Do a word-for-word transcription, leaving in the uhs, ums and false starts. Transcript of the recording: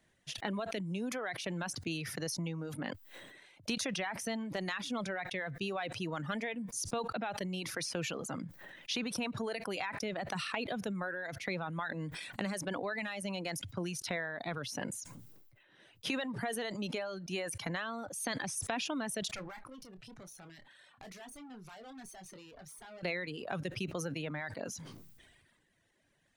and what the new direction must be for this new movement. Deetra Jackson, the national director of B Y P one hundred, spoke about the need for socialism. She became politically active at the height of the murder of Trayvon Martin and has been organizing against police terror ever since. Cuban President Miguel Diaz-Canel sent a special message directly to the People's Summit, addressing the vital necessity of solidarity of the peoples of the Americas.